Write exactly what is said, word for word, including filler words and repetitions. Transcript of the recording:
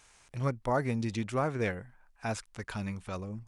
"And what bargain did you drive there?" asked the cunning fellow.